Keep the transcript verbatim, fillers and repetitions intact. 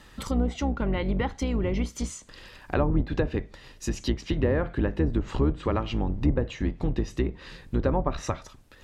D'autres notions comme la liberté ou la justice. Alors oui, tout à fait. C'est ce qui explique d'ailleurs que la thèse de Freud soit largement débattue et contestée, notamment par Sartre.